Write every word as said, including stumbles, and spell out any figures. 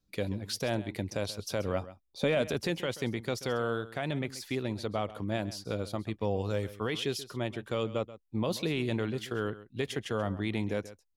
can extend, we can test, et cetera. So yeah, it's, it's interesting because there are kind of mixed feelings about commands. Uh, some people say voracious command your code, but mostly in the literature, literature I'm reading that